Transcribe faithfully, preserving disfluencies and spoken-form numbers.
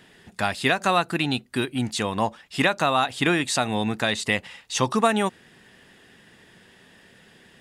平川クリニック院長の平川博之さんをお迎えして職場に